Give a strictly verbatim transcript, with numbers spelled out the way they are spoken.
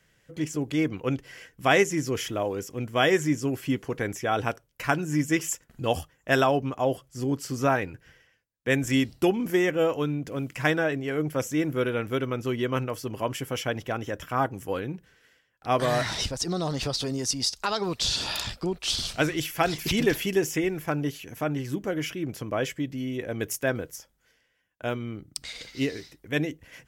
wirklich so geben. Und weil sie so schlau ist und weil sie so viel Potenzial hat, kann sie sich's noch erlauben, auch so zu sein. Wenn sie dumm wäre und, und keiner in ihr irgendwas sehen würde, dann würde man so jemanden auf so einem Raumschiff wahrscheinlich gar nicht ertragen wollen. Aber ich weiß immer noch nicht, was du in ihr siehst. Aber gut, gut. Also ich fand viele, viele Szenen fand ich, fand ich super geschrieben. Zum Beispiel die äh, mit Stamets. Ähm, wenn ich,